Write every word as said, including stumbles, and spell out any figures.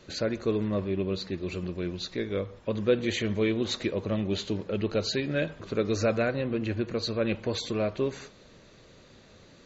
W sali kolumnowej Lubelskiego Urzędu Wojewódzkiego odbędzie się Wojewódzki Okrągły Stół Edukacyjny, którego zadaniem będzie wypracowanie postulatów